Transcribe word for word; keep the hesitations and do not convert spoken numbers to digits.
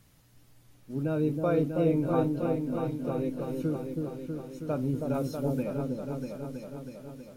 Vous n'avez pas été ingrates avec feu, Stanislas Robert.